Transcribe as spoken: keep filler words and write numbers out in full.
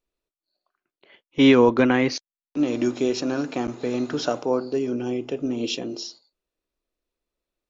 He organized an educational campaign to support the United Nations.